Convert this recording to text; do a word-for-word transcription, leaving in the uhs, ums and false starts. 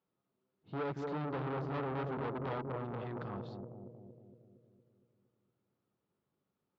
He exclaimed that he was not eligible to walk in handcuffs.